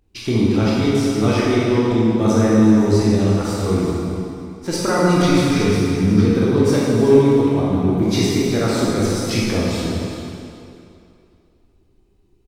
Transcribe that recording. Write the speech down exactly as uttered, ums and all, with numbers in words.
Čištění dlaždic, dlažby, plotů, bazénů, vozidel a strojů. Se správným příslušenstvím můžete dokonce uvolnit odpad nebo vyčistit terasu bez stříkavců.